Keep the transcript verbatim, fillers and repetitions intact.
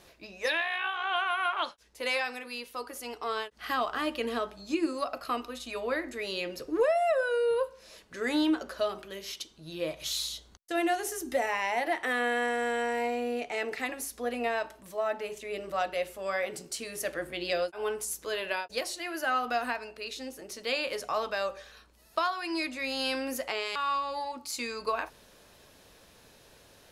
Yeah! Today I'm going to be focusing on how I can help you accomplish your dreams. Woo! Dream accomplished, yes. So I know this is bad. I am kind of splitting up vlog day three and vlog day four into two separate videos. I wanted to split it up. Yesterday was all about having patience, and today is all about following your dreams and how to go after.